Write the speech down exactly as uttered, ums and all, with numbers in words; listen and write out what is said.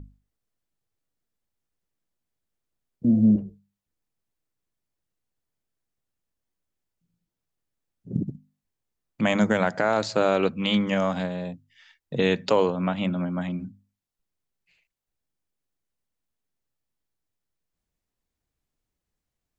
Ujú. Imagino que la casa, los niños, eh, eh, todo, imagino, me imagino.